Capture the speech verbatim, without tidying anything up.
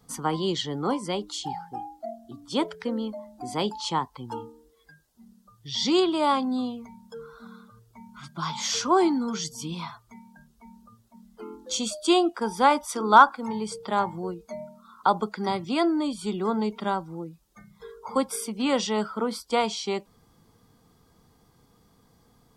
своей женой Зайчихой и детками-зайчатами. Жили они в большой нужде. Частенько зайцы лакомились травой, обыкновенной зеленой травой. Хоть свежая, хрустящая